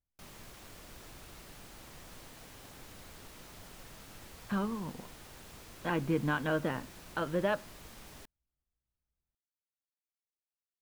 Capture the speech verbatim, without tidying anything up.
Oh, I did not know that. Oh, but that